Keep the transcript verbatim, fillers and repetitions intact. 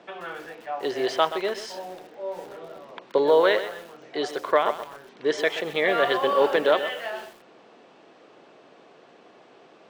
is the esophagus. Below it is the crop, this section here that has been opened up.